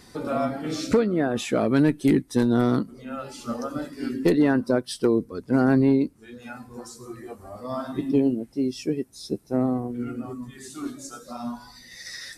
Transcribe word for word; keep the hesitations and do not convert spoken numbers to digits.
Punya Shravana Kirtana Hidyantaksto Bhadrani Vidurnati Suhitsatam.